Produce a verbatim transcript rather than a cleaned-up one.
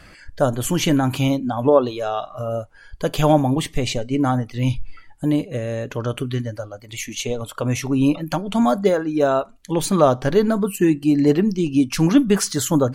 다 송신 난케 나로리아 어다 개와 망고시 페샤디 나네들이 아니 에 도다투데 된달라데 슈체 가서 카메슈고 인 당토마델이야 로슨라 다레나부츠기 레림디기 중림 빅스 지손다